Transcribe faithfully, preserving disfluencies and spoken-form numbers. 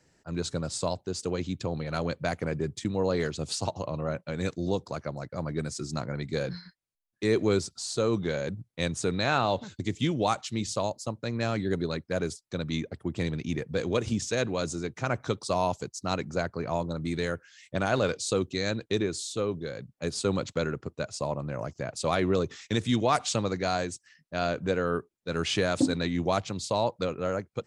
I'm just going to salt this the way he told me. And I went back and I did two more layers of salt on it. And it looked like, I'm like, oh my goodness, this is not going to be good. It was so good. And so now, like, if you watch me salt something now, you're gonna be like, that is gonna be like, we can't even eat it. But what he said was, is it kind of cooks off. It's not exactly all gonna be there. And I let it soak in. It is so good. It's so much better to put that salt on there like that. So I really, and if you watch some of the guys uh, that are, that are chefs and that you watch them salt, they're, they're like, put